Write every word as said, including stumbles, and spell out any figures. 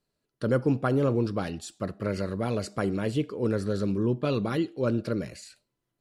També acompanyen alguns balls, per preservar l'espai màgic on es desenvolupa el ball o entremès.